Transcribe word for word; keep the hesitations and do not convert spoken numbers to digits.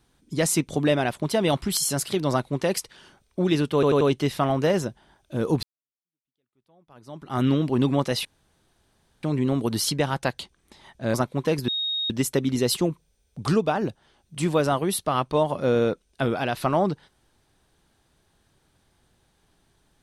il y a ces problèmes à la frontière, mais en plus ils s'inscrivent dans un contexte où les autorités finlandaises euh, observent par exemple un nombre, une augmentation du nombre de cyberattaques euh, dans un contexte de déstabilisation globale du voisin russe par rapport euh, à la Finlande.